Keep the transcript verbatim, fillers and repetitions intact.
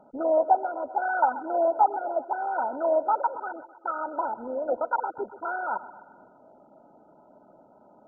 หนูเป็นแมเนเจอร์หนูเป็นแมเนเจอร์หนูก็ต้องทำตามแบบนี้หนูก็ต้องรับผิดชอบ